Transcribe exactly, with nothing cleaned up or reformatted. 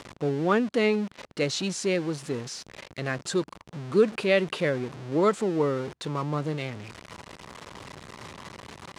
But one thing that she said was this, and I took good care to carry it word for word to my mother and Annie.